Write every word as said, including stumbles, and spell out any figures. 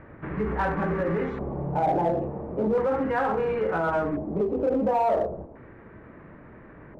disadvantages. Uh, like in geography, we um, basically the